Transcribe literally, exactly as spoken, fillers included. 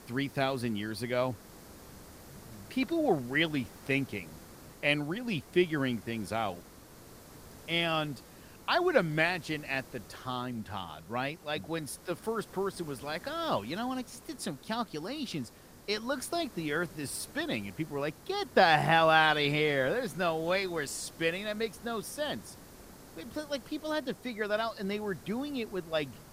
three thousand years ago, people were really thinking and really figuring things out. And I would imagine at the time, Todd, right? Like when the first person was like, oh, you know what? I just did some calculations. It looks like the Earth is spinning. And people were like, get the hell out of here. There's no way we're spinning. That makes no sense. Like people had to figure that out. And they were doing it with like